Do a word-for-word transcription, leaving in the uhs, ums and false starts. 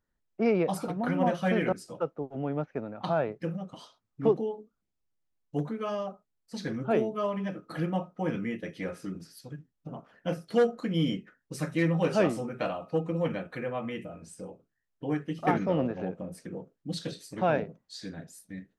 いえいえ、あそこで浜車で入れ松だっるんですか？たと思いますけどね。はあ、い。でもなんか、向と、こう、僕が、確かに向こうはい。側になんか車っぽいの見えた気がするんですよ。それかな。なんか遠くに、先の方でちょっと遊んはい。でたら、遠くの方になんか車見えたんですよ。どうやって来てあ、るんだろうとか思っそうなんです。たんですけど、もしかしてそれかはい。もしれないですね。